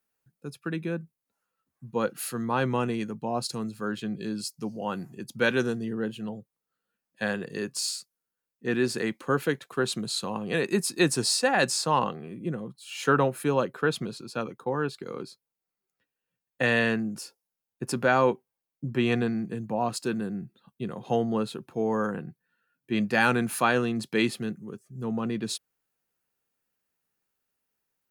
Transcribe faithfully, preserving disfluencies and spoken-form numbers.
that's pretty good. But for my money, the Boss Tones version is the one. It's better than the original, and it's it is a perfect Christmas song. And it, it's it's a sad song, you know. Sure don't feel like Christmas is how the chorus goes, and it's about being in in Boston and, you know, homeless or poor and being down in Filene's basement with no money to